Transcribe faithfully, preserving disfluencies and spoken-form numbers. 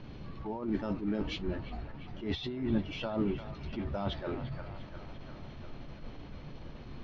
που όλοι θα δουλέψουν και εσύ με τους άλλους, κύριε δάσκαλε.